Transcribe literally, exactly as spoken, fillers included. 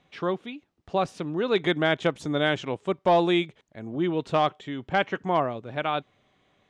trophy, plus some really good matchups in the National Football League. And we will talk to Patrick Morrow, the head odds